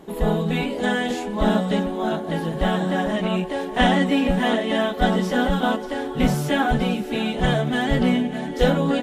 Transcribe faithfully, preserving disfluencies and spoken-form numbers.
بأشواق وأزهار هذه هيا قد سرت للسعد في أمل تروي